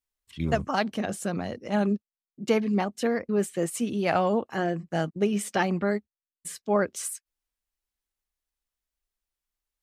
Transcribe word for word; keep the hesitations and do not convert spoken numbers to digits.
mm. the podcast summit. And David Meltzer was the C E O of the Lee Steinberg Sports